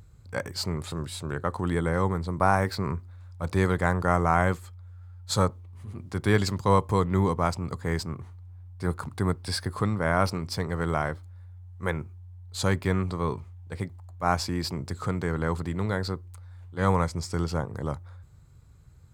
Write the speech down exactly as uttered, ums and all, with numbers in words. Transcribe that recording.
ja, sådan, som, som jeg godt kunne lide at lave, men som bare ikke sådan, og det jeg vil gerne gøre live. Så det er det, jeg ligesom prøver på nu, og bare sådan, okay, sådan, det, det, må, det skal kun være sådan ting, jeg vil live. Men så igen, du ved, jeg kan ikke bare sige sådan, det er kun det, jeg vil lave, fordi nogle gange så laver man sådan en stille sang, eller